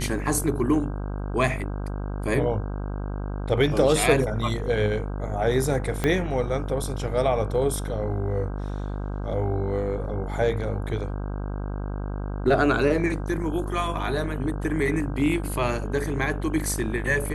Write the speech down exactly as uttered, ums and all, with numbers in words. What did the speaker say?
عشان حاسس ان كلهم واحد، فاهم؟ اه. طب انت فمش اصلا عارف. يعني آه، عايزها كفهم، ولا انت مثلا شغال على تاسك او او او حاجة او كده؟ لا انا عليا ميد ترم بكره، عليا ميد ترم ان ال بي، فداخل معايا التوبكس اللي هي